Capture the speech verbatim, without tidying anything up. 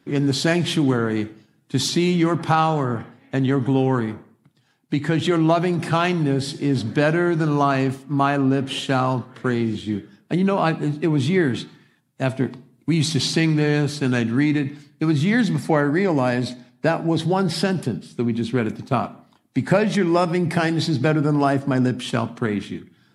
in the sanctuary to see your power and your glory. Because your loving kindness is better than life, my lips shall praise you. And you know, I, it was years after we used to sing this and I'd read it. It was years before I realized that was one sentence that we just read at the top. Because your loving kindness is better than life, my lips shall praise you.